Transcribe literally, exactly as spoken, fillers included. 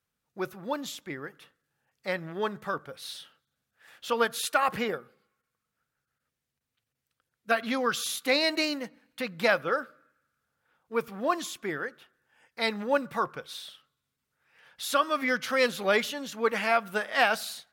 with one Spirit and one purpose. So let's stop here. That you are standing together with one Spirit and one purpose. Some of your translations would have the S